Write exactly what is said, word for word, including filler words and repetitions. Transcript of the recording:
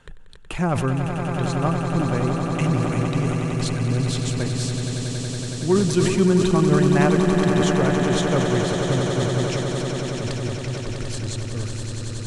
Cavern does not convey any idea of its immense space. Words of human tongue are inadequate to describe discoveries of chemical nature.